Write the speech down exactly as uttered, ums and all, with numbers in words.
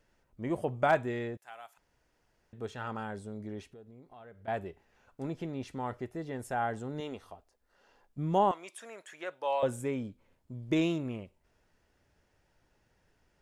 میگه خب بده طرف باشه هم ارزون گیرش بیاد. میگیم آره بده. اونی که نیش مارکته جنس ارزون نمیخواد. ما میتونیم توی بازه‌ای بین